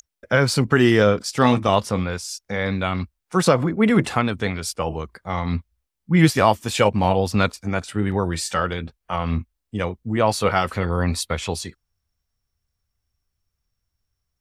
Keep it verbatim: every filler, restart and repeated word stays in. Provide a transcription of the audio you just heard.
I have some pretty uh, strong thoughts on this. And um, first off, we, we do a ton of things at Spellbook. Um, we use the off-the-shelf models, and that's and that's really where we started. Um, you know, we also have kind of our own specialty